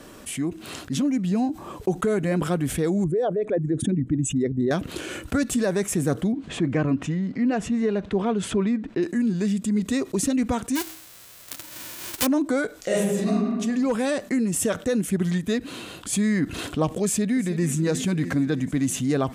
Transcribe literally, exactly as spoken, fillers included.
Jean Lubion, au cœur d'un bras de fer ouvert avec la direction du P D C R D A, peut-il avec ses atouts se garantir une assise électorale solide et une légitimité au sein du parti ? Pendant que estime qu'il y aurait une certaine fébrilité sur la procédure de désignation du candidat du P D C R